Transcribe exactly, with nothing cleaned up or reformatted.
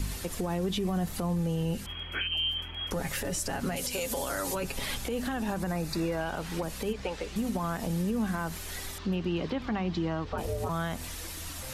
Like, why would you want to film me breakfast at my table? Or like, they kind of have an idea of what they think that you want, and you have maybe a different idea of what you want.